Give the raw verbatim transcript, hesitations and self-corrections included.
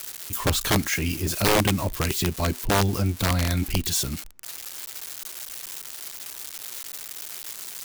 Cross Country is owned and operated by Paul and Diane Peterson.